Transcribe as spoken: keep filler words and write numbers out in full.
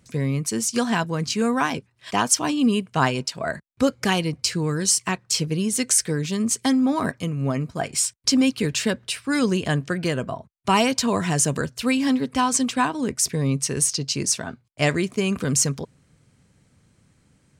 experiences you'll have once you arrive. That's why you need Viator. Book guided tours, activities, excursions, and more in one place to make your trip truly unforgettable. Viator has over three hundred thousand travel experiences to choose from. Everything from simple